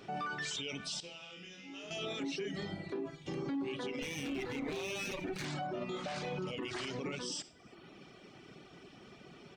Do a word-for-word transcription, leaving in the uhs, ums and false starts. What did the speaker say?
сердцами нашими, ведь мы играем, как ты бросил.